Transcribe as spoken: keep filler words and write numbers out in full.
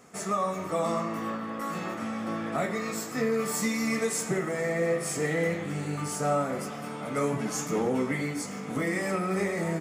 It's long gone. I can still see the spirits in his eyes. I know his stories will live.